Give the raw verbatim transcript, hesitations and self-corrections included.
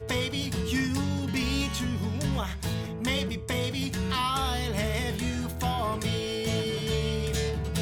Baby, you'll be too. Maybe, baby, I'll have you for me.